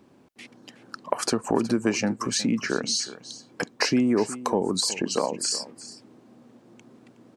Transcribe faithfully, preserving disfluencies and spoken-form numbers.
After four division procedures, a tree of codes results.